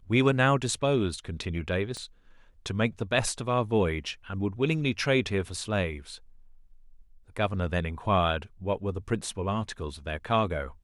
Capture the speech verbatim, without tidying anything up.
We were now disposed, continued Davis, to make the best of our voyage, and would willingly trade here for slaves. The governor then inquired what were the principal articles of their cargo.